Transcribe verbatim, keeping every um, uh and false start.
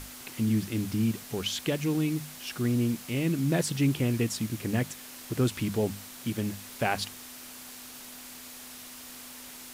and use Indeed for scheduling, screening, and messaging candidates so you can connect with those people even faster.